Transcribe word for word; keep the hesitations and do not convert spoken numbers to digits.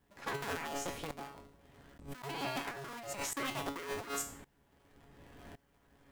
compromise, if you will. For me, I'm not as excited about